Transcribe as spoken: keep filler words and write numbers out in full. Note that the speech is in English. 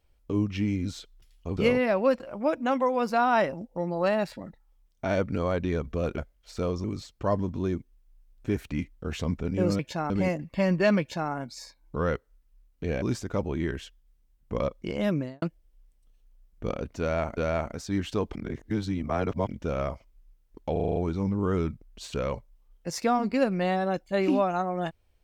O Gs ago. Yeah, what what number was I on the last one? I have no idea, but so it was probably fifty or something. You it was know like time, I mean? pan, pandemic times. Right. Yeah, at least a couple of years. But yeah, man. But uh, uh, I see you're still busy. You might have been uh, always on the road, so it's going good, man. I tell you what, I don't know